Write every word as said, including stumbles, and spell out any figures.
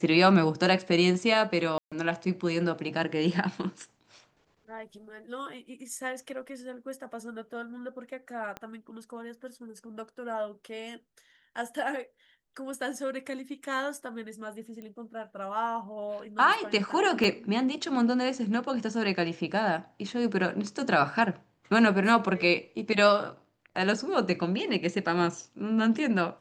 sirvió, me gustó la experiencia, pero no la estoy pudiendo aplicar, que digamos. Ay, qué mal. No, y, y- y sabes, creo que eso es algo que está pasando a todo el mundo porque acá también conozco varias personas con doctorado que hasta como están sobrecalificados, también es más difícil encontrar trabajo y no les Ay, te pagan tan juro que bien. me han dicho un montón de veces no porque está sobrecalificada. Y yo digo, pero necesito trabajar. Bueno, pero no, Sí. porque, y pero a lo sumo te conviene que sepa más. No entiendo.